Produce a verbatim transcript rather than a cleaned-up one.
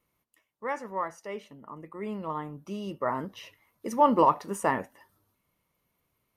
Reservoir Station on the Green Line D branch is one block to the south.